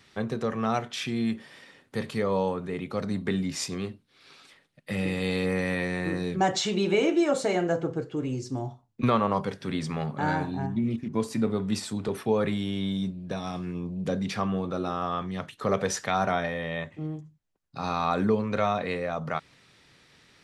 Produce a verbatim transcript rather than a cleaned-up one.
Veramente tornarci perché ho dei ricordi bellissimi. E... Ma ci vivevi o sei andato per turismo? No, no, no, per turismo. Eh, Ah, Gli ah. unici posti dove ho vissuto fuori da, da, diciamo, dalla mia piccola Pescara è Mm. a Londra e a Brighton.